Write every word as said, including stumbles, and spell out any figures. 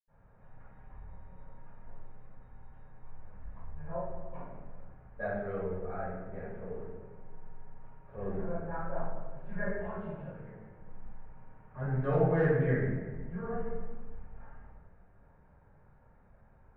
Nope. That's real. I yeah, totally. Totally. You got knocked out. You guys punch each other here. I'm nowhere near you. You're like